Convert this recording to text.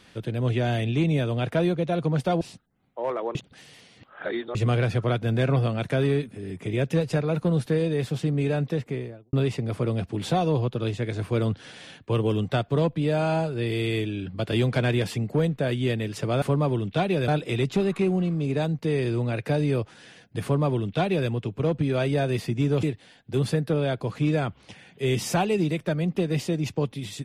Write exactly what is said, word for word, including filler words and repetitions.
Lo tenemos ya en línea. Don Arcadio, ¿qué tal? ¿Cómo está? Hola, bueno. Ahí, no... Muchísimas gracias por atendernos, don Arcadio. Eh, quería charlar con usted de esos inmigrantes que algunos dicen que fueron expulsados, otros dicen que se fueron por voluntad propia, del Batallón Canarias cincuenta, y en el se va de forma voluntaria. El hecho de que un inmigrante, don Arcadio, de forma voluntaria, de motu propio, haya decidido ir de un centro de acogida, eh, ¿sale directamente de ese disposi-